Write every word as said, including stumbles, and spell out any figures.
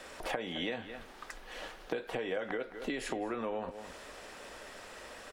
teie. Det teier godt i solen nå.